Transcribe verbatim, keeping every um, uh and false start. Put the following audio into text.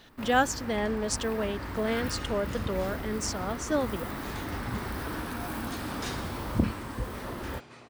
Just then Mister Waite glanced toward the door and saw Sylvia.